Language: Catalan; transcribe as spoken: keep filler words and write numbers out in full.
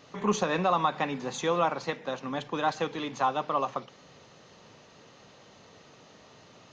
procedent de la mecanització de les receptes només podrà ser utilitzada per a la facturació